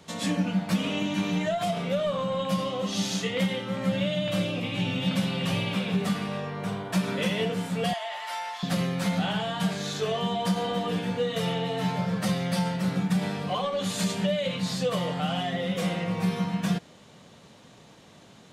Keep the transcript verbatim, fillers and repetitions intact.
To the beat of your shivering heat. In a flash I saw you there, on a stage so high.